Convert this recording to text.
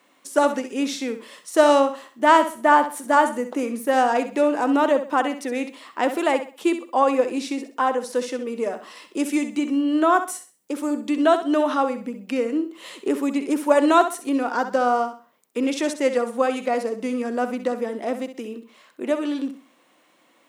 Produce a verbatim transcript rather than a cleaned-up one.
solve the issue. So that's that's that's the thing. So I don't I'm not a party to it. I feel like keep all your issues out of social media. If you did not if we did not know how it began, if we did if we're not, you know, at the initial stage of where you guys are doing your lovey-dovey and everything, we don't really